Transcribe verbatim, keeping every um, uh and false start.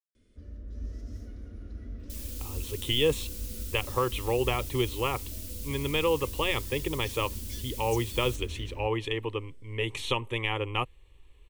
Uh, Zacchaeus, that Hurts rolled out to his left. And in the middle of the play, I'm thinking to myself, he always does this. He's always able to make something out of nothing.